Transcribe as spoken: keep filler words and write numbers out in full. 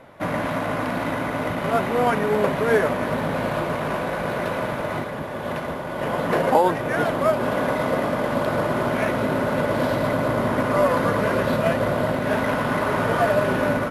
Hold.